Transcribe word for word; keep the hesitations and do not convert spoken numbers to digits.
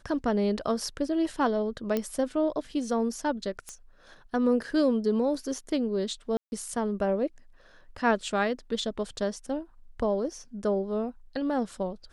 accompanied or speedily followed by several of his own subjects, among whom the most distinguished was his son Berwick, Cartwright, Bishop of Chester, Powys, Dover, and Melfort.